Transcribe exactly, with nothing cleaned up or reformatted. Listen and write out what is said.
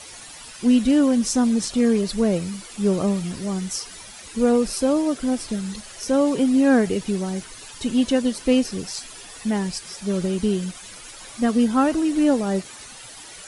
We do in some mysterious way, you'll own at once, grow so accustomed, so inured, if you like, to each other's faces, masks though they be, that we hardly realize